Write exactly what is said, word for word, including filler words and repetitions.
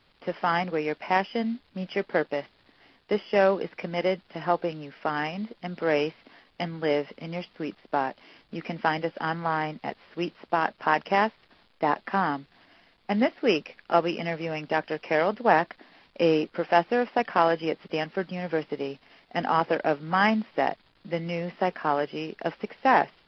to find where your passion meets your purpose. This show is committed to helping you find, embrace, and live in your sweet spot. You can find us online at sweet spot podcast dot com. And this week, I'll be interviewing Doctor Carol Dweck, a professor of psychology at Stanford University and author of Mindset, the New Psychology of Success.